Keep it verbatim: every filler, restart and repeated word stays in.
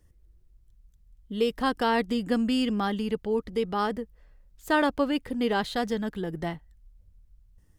लेखाकार दी गंभीर माली रिपोर्ट दे बाद साढ़ा भविक्ख निराशाजनक लगदा ऐ।